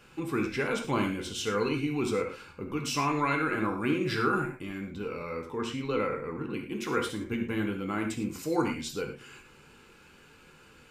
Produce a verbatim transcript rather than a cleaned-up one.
For his jazz playing necessarily, he was a, a good songwriter and arranger, and uh, of course he led a, a really interesting big band in the nineteen forties that